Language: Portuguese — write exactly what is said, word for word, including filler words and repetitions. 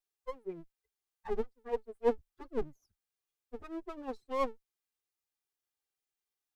presente. A gente vai dizer tudo isso. Então, não tem mexer